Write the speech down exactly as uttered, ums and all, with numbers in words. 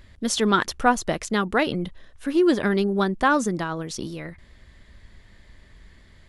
Mister Mott's prospects now brightened, for he was earning one thousand dollars a year.